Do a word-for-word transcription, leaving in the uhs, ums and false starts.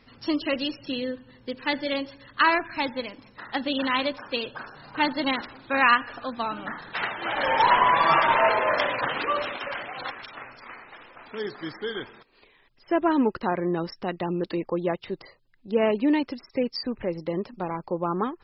to introduce to you the President, our President of the United States, President Barack Obama. Please be seated. ሰባህ ሙክታርን ነው ስታዳምጡ የቆያችሁት። የዩናይትድ ስቴትሱ ፕሬዝዳንት ባራክ ኦባማ